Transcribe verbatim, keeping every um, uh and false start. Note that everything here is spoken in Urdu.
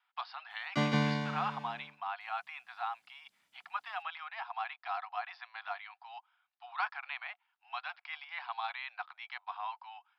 پسند ہے کہ جس طرح ہماری مالیاتی انتظام کی حکمت عملیوں نے ہماری کاروباری ذمہ داریوں کو پورا کرنے میں مدد کے لیے ہمارے نقدی کے بہاؤ کو